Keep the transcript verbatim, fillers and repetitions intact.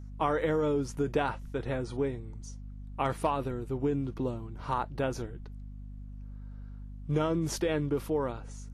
Our arrows the death that has wings, our father the wind-blown hot desert. None stand before us,